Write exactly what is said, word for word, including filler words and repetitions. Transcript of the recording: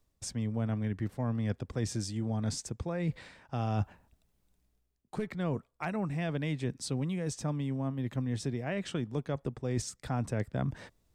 ask me when I'm going to be performing at the places you want us to play. Uh, quick note, I don't have an agent. So when you guys tell me you want me to come to your city, I actually look up the place, contact them.